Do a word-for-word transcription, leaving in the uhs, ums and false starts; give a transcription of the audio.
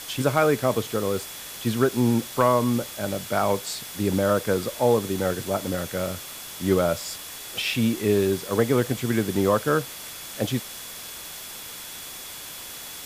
She's a highly accomplished journalist. She's written from and about the Americas, all over the Americas, Latin America, U S. She is a regular contributor to The New Yorker, and she's